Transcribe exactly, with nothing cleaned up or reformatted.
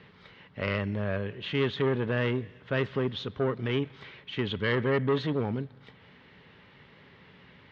And uh, she is here today faithfully to support me. She is a very, very busy woman.